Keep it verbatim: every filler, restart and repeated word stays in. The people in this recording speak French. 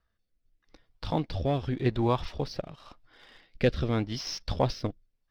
trente-trois rue Édouard Frossard, quatre-vingt-dix, trois cents